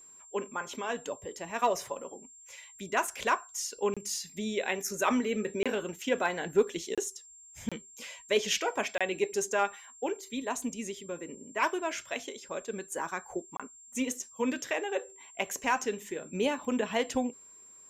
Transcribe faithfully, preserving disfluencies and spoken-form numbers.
und manchmal doppelte Herausforderungen. Wie das klappt und wie ein Zusammenleben mit mehreren Vierbeinern wirklich ist, hm. welche Stolpersteine gibt es da und wie lassen die sich überwinden? Darüber spreche ich heute mit Sarah Kopmann. Sie ist Hundetrainerin, Expertin für mehr Hundehaltung